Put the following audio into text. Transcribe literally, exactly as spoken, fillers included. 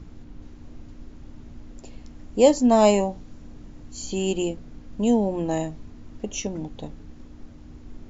я знаю сири не умная почему то